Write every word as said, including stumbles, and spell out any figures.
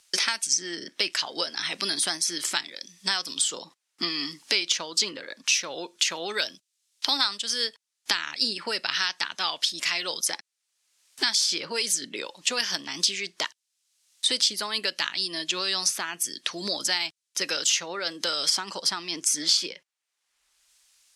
他只是被拷问啊，还不能算是犯人。那要怎么说？嗯，被囚禁的人，囚囚人，通常就是打役会把他打到皮开肉绽，那血会一直流，就会很难继续打。所以其中一个打役呢，就会用沙子涂抹在这个囚人的伤口上面止血。